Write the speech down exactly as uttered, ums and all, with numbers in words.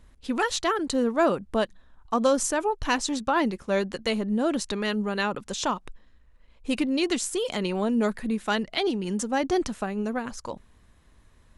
He rushed out into the road, but although several passers-by declared that they had noticed a man run out of the shop, he could neither see anyone nor could he find any means of identifying the rascal.